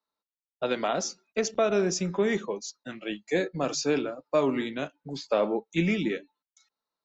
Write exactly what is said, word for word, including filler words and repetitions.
Además, es padre de cinco hijos: Enrique, Marcela, Paulina, Gustavo y Lilia.